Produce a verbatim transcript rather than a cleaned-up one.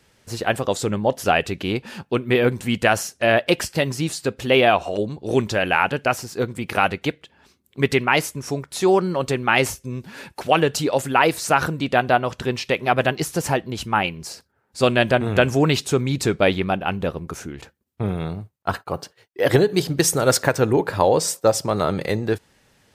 dass ich einfach auf so eine Mod-Seite gehe und mir irgendwie das äh, extensivste Player-Home runterlade, das es irgendwie gerade gibt, mit den meisten Funktionen und den meisten Quality-of-Life-Sachen, die dann da noch drin stecken, aber dann ist das halt nicht meins, sondern dann, mhm. dann wohne ich zur Miete bei jemand anderem gefühlt. Mhm. Ach Gott. Erinnert mich ein bisschen an das Kataloghaus, das man am Ende